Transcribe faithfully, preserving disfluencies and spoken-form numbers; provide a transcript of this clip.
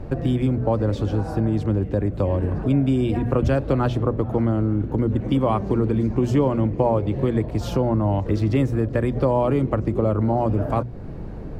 un po' dell'associazionismo del territorio. Quindi il progetto nasce proprio come, come obiettivo a quello dell'inclusione un po' di quelle che sono le esigenze del territorio, in particolar modo il fatto